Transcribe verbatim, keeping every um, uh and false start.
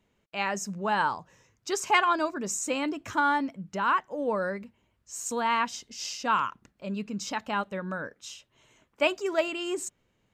as well. Just head on over to sandycon.org slash shop and you can check out their merch. Thank you, ladies.